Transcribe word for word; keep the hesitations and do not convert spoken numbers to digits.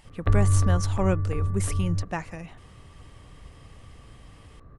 Your breath smells horribly of whiskey and tobacco.